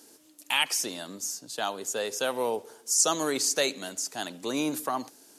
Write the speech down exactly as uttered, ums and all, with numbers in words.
axioms, shall we say, several summary statements kind of gleaned from